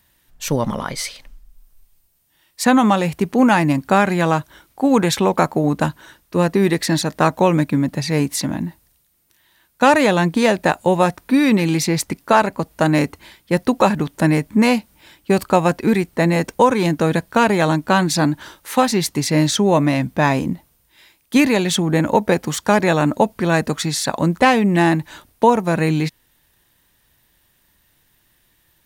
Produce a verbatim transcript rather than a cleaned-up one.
suomalaisiin. Sanomalehti Punainen Karjala, kuudes lokakuuta tuhatyhdeksänsataakolmekymmentäseitsemän. Karjalan kieltä ovat kyynillisesti karkottaneet ja tukahduttaneet ne, jotka ovat yrittäneet orientoida Karjalan kansan fasistiseen Suomeen päin. Kirjallisuuden opetus Karjalan oppilaitoksissa on täynnään porvarillista